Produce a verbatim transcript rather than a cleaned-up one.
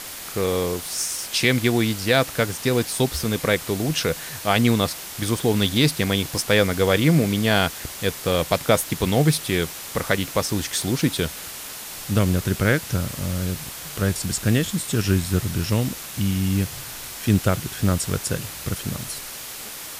с чем его едят, как сделать собственный проект лучше. Они у нас, безусловно, есть, и мы о них постоянно говорим. У меня это подкаст типа новости. Проходите по ссылочке, слушайте. Да, у меня три проекта. Проект бесконечности, жизнь за рубежом и FinTarget, финансовая цель, про финансы.